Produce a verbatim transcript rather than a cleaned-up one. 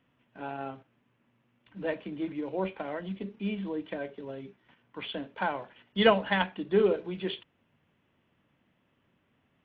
uh, that can give you a horsepower, and you can easily calculate percent power. You don't have to do it. We just